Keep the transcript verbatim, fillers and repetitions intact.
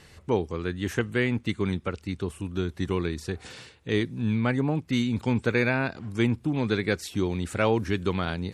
Boh, alle dieci e venti con il partito sud tirolese. Eh, Mario Monti incontrerà ventuno delegazioni fra oggi e domani.